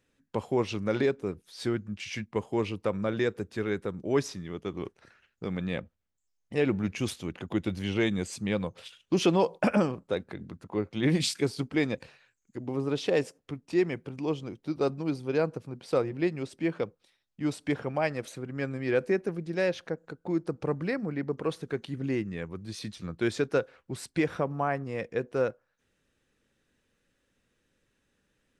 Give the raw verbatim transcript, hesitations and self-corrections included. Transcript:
похоже на лето, сегодня чуть-чуть похоже там на лето-осень, вот это вот мне. Я люблю чувствовать какое-то движение, смену. Слушай, ну, так, как бы такое клиническое отступление. Как бы возвращаясь к теме предложенной, ты одну из вариантов написал: явление успеха и успехомания в современном мире. А ты это выделяешь как какую-то проблему, либо просто как явление? Вот действительно. То есть это успехомания, это...